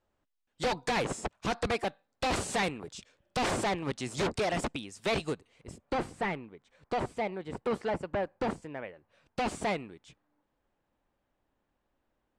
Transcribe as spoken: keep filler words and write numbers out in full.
Yo guys, how to make a toast sandwich. Toast sandwich is U K recipe, is very good. It's toast sandwich. Toast sandwich is two slices of bread, toast in the middle. Toast sandwich.